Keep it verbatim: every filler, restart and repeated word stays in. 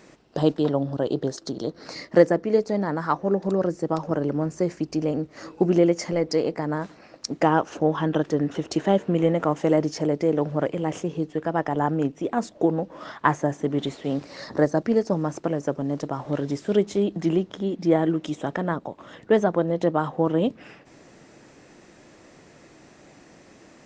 Baebeleng hore e be stile re tsapile tsena haholo holo re tseba hore le monse fitileng ho bile le tjhelete e kana ka four hundred fifty-five million ka ofela di tjhelete e leng hore e lahlehetswe ka baka la metsi a skono a sa sebedisweng. Re tsapile tsa masepala tsa bonnete ba hore di sewage di leak di a lokiswa ka nako le tsa bonnete ba hore